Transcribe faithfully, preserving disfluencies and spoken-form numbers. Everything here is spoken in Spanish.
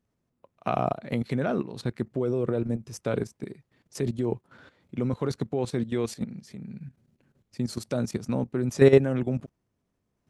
a- en general, o sea, que puedo realmente estar, este, ser yo. Y lo mejor es que puedo ser yo sin, sin, sin sustancias, ¿no? Pero en cena, en algún